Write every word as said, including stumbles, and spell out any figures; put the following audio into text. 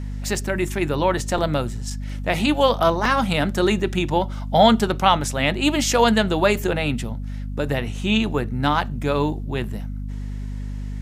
Exodus thirty-three, the Lord is telling Moses that he will allow him to lead the people on to the promised land, even showing them the way through an angel, but that he would not go with them.